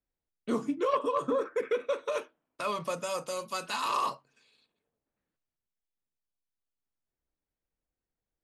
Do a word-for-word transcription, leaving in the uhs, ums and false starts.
¡Uy, no! Estamos empatados, estamos empatados.